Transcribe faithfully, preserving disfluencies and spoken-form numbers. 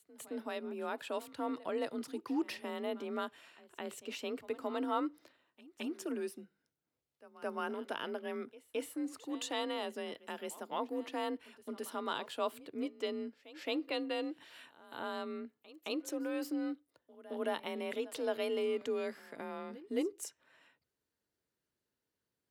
letzten halben Jahr geschafft haben, alle unsere Gutscheine, die wir als Geschenk bekommen haben, einzulösen. Da waren unter anderem Essensgutscheine, also ein Restaurantgutschein, und das haben wir auch geschafft, mit den Schenkenden ähm, einzulösen. Oder eine Rätselrallye durch äh, Linz.